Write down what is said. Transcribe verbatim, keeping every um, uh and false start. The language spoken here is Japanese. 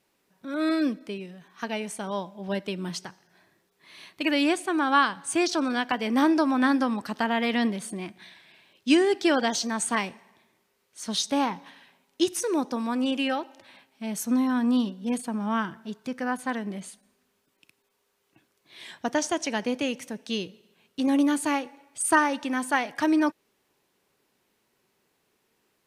うーんっていう歯がゆさを覚えていました。だけどイエス様は聖書の中で何度も何度も語られるんですね。勇気を出しなさい。そしていつも共にいるよ。そのようにイエス様は言ってくださるんです。私たちが出ていくとき、祈りなさい、さあ行きなさい、神の